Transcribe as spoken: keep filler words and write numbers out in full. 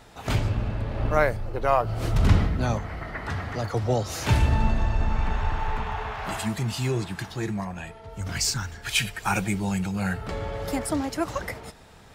Right, like a dog. No, like a wolf. If you can heal, you could play tomorrow night. You're my son. But you've got to be willing to learn. Cancel my two o'clock?